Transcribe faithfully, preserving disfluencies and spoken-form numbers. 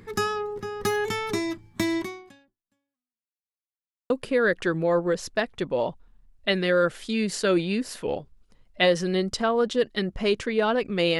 No character more respectable, and there are few so useful, as an intelligent and patriotic man